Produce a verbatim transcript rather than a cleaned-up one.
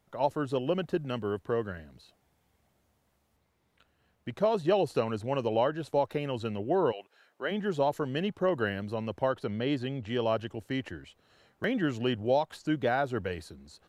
offers a limited number of programs. Because Yellowstone is one of the largest volcanoes in the world, rangers offer many programs on the park's amazing geological features. Rangers lead walks through geyser basins,